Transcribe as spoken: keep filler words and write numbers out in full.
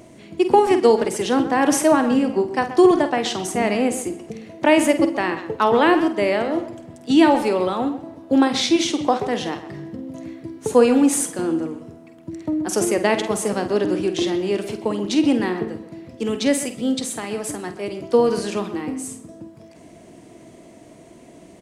e convidou para esse jantar o seu amigo Catulo da Paixão Cearense para executar, ao lado dela e ao violão, o machixe corta-jaca. Foi um escândalo. A Sociedade Conservadora do Rio de Janeiro ficou indignada e no dia seguinte saiu essa matéria em todos os jornais.